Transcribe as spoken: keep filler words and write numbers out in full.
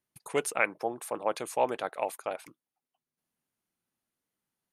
kurz einen Punkt von heute Vormittag aufgreifen.